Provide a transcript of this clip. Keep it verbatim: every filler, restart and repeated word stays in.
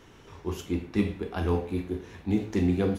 उसकी दिव्य अलौकिक नित्य नियम